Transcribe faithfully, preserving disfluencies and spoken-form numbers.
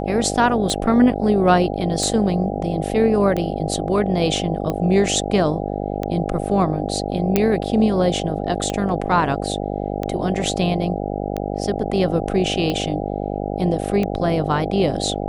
Aristotle was permanently right in assuming the inferiority and subordination of mere skill in performance, in mere accumulation of external products, to understanding, sympathy of appreciation, and the free play of ideas.